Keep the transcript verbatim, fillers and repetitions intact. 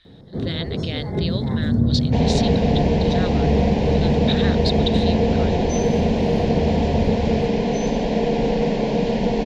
Then again the old man was in the secret of the tower, although perhaps but a few regarded.